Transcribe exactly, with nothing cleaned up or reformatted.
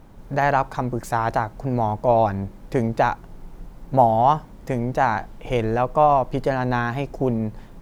ได้รับคำปรึกษาจากคุณหมอก่อนถึงจะหมอถึงจะเห็นแล้วก็พิจารณาให้คุณ